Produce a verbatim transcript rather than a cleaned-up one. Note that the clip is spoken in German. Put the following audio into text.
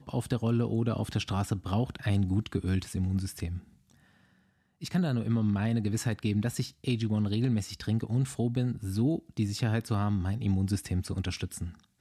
auf der Rolle oder auf der Straße braucht ein gut geöltes Immunsystem. Ich kann da nur immer meine Gewissheit geben, dass ich A G eins regelmäßig trinke und froh bin, so die Sicherheit zu haben, mein Immunsystem zu unterstützen.